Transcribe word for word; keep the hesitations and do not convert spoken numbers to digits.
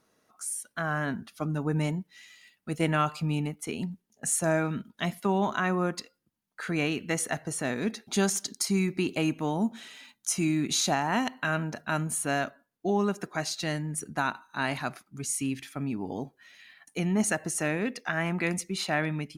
and from the women within our community. So I thought I would create this episode just to be able to share and answer all of the questions that I have received from you all. In this episode, I am going to be sharing with